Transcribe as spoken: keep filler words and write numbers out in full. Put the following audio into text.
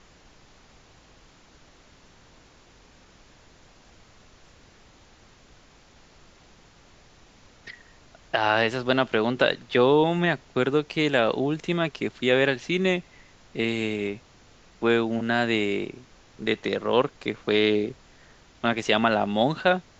Ah, esa es buena pregunta. Yo me acuerdo que la última que fui a ver al cine eh, fue una de, de terror, que fue una que se llama La Monja.